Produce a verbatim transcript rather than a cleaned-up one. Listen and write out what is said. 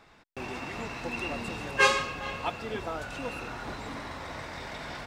미국 법규에 맞춰서 앞뒤를 다 키웠어요.